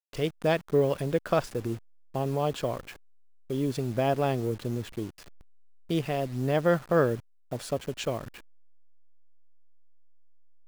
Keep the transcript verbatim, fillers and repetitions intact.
take that girl into custody on my charge for using bad language in the streets. He had never heard of such a charge.